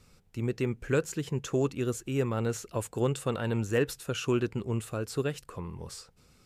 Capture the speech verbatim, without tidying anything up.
die mit dem plötzlichen Tod ihres Ehemannes aufgrund von einem selbstverschuldeten Unfall zurechtkommen muss.